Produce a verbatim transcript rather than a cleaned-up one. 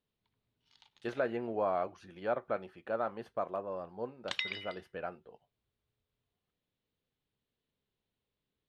És la llengua auxiliar planificada més parlada del món després de l'esperanto.